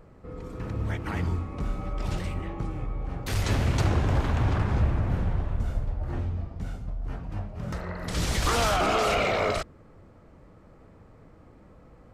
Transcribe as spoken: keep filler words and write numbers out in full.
When I'm loading.